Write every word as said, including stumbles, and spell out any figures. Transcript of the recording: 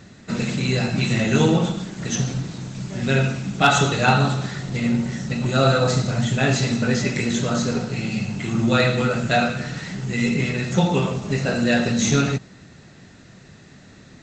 Protegida Isla de Lobos, que es un primer paso que damos en, en cuidado de aguas internacionales, y me parece que eso va a hacer eh, que Uruguay vuelva a estar eh, en el foco de, esta, de atención.